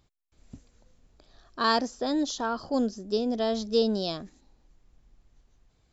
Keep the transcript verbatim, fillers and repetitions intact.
арсен шахунц день рождения